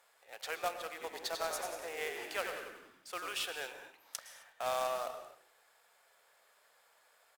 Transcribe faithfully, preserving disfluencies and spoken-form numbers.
절망적이고 비참한 상태의 해결, 솔루션은 어,